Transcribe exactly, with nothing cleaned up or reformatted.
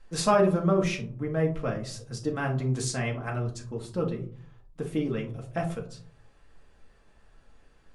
The side of emotion we may place as demanding the same analytical study, the feeling of effort.